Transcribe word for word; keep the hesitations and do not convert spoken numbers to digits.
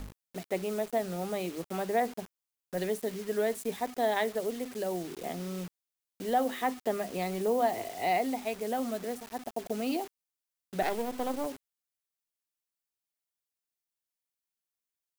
محتاجين مثلا ان هم يبقوا في مدرسة. المدرسة دي دلوقتي حتى عايزة اقولك لو يعني لو حتى يعني اللي هو اقل حاجة لو مدرسة حتى حكومية بقى لها طلبات.